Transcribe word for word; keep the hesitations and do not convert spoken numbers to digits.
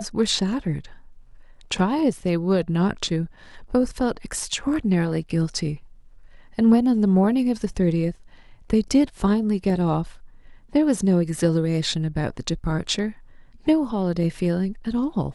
were shattered. Try as they would not to, both felt extraordinarily guilty. And when on the morning of the thirtieth they did finally get off, there was no exhilaration about the departure, no holiday feeling at all.